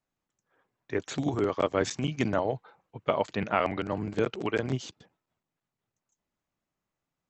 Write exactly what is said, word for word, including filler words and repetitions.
Der Zuhörer weiß nie genau, ob er auf den Arm genommen wird oder nicht.